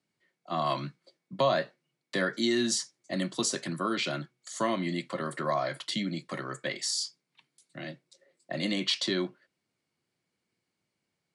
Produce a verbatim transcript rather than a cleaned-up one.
Um, but there is an implicit conversion from unique put of derived to unique put of base, right? And in H two,